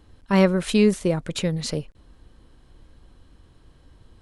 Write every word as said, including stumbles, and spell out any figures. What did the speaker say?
I have refused the opportunity.